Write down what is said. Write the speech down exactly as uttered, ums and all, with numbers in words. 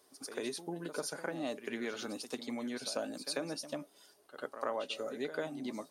Республика сохраняет приверженность таким универсальным ценностям, как права человека, демократия,